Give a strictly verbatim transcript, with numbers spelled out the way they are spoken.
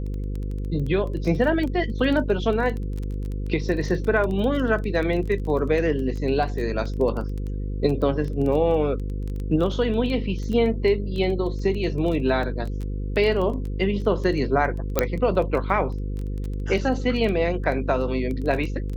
Yo, sinceramente, soy una persona que se desespera muy rápidamente por ver el desenlace de las cosas. Entonces, no, no soy muy eficiente viendo series muy largas, pero he visto series largas. Por ejemplo, Doctor House. Esa serie me ha encantado muy bien. ¿La viste?